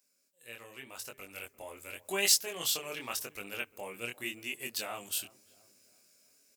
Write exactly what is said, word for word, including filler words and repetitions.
erano rimaste a prendere polvere. Queste non sono rimaste a prendere polvere, quindi è già un successo.